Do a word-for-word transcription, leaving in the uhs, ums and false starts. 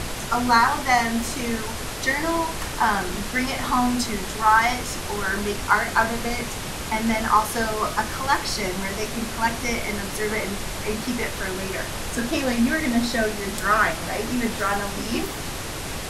allow them to journal, um, bring it home to draw it or make art out of it, and then also a collection where they can collect it and observe it and, and keep it for later. So Kayla, you were going to show your drawing, right? You had drawn a leaf.